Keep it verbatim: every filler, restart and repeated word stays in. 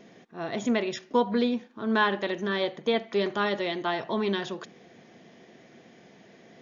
Esimerkiksi Kobli on määritellyt näin, että tiettyjen taitojen tai ominaisuuksien